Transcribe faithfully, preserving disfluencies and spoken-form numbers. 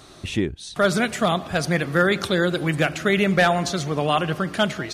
issues. President Trump has made it very clear that we've got trade imbalances with a lot of different countries.